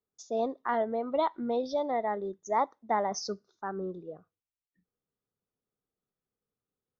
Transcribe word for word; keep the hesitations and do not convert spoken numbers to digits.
Sent el membre més generalitzat de la subfamília.